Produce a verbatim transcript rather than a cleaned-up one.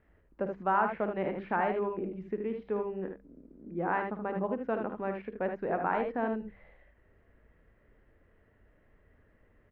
das war schon eine Entscheidung in diese Richtung, ja, einfach meinen Horizont noch mal ein Stück weit zu erweitern.